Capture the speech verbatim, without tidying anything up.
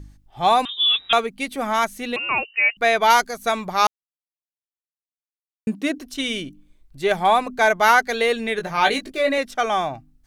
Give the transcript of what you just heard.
हम सब किछु हासिल नहि पयबाक संभावना चिंतित छी जे हम करबाक लेल निर्धारित केने छलहुँ।